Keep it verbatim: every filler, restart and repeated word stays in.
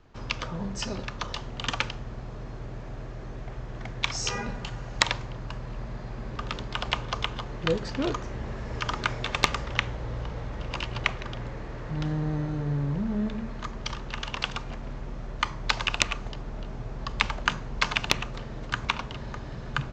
contact set. Looks good. Mm-hmm.